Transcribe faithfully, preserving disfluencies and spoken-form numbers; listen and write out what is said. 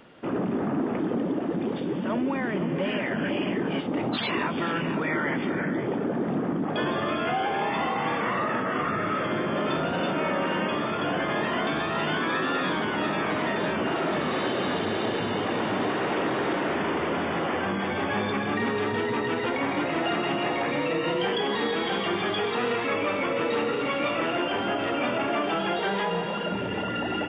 Somewhere in there is the cavern wherever.